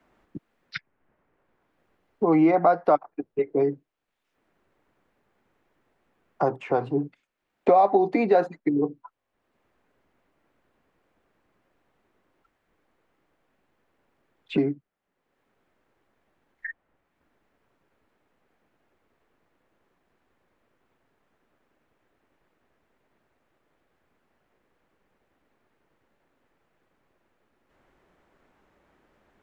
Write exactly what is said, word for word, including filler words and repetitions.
तो ये बात तो आपने सही कही। अच्छा जी। तो आप ऊटी जा सकते हो। जी।